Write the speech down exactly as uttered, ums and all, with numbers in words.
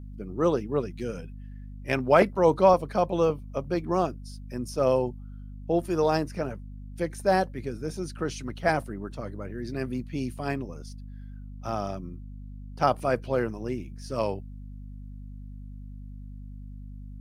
been really, really good. And White broke off a couple of, of big runs. And so hopefully the Lions kind of fix that, because this is Christian McCaffrey we're talking about here. He's an M V P finalist, um, top five player in the league. So